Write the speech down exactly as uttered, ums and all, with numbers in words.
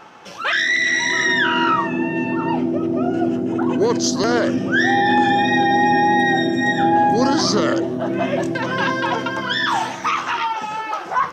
What's that? What is that?